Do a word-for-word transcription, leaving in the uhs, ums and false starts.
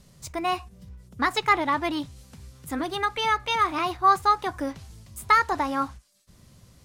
聞くね。マジカルラブリー、紬のピュアピュアライ放送局、スタートだよ。